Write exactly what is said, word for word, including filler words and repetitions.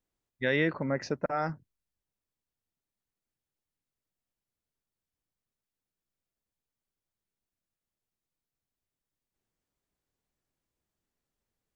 E aí, como é que você tá?